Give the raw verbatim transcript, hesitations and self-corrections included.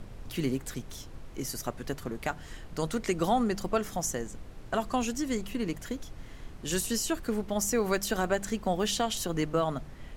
véhicule électrique. Et ce sera peut-être le cas dans toutes les grandes métropoles françaises. Alors quand je dis véhicule électrique, je suis sûre que vous pensez aux voitures à batterie qu'on recharge sur des bornes,